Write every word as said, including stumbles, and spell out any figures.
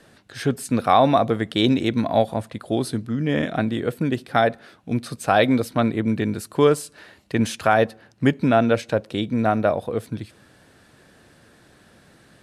geschützten Raum, aber wir gehen eben auch auf die große Bühne an die Öffentlichkeit, um zu zeigen, dass man eben den Diskurs, den Streit miteinander statt gegeneinander auch öffentlich